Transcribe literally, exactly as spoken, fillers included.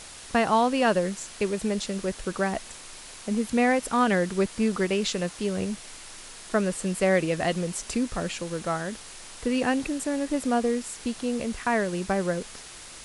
By all the others it was mentioned with regret, and his merits honored with due gradation of feeling, from the sincerity of Edmund's too partial regard, to the unconcern of his mother's speaking entirely by rote.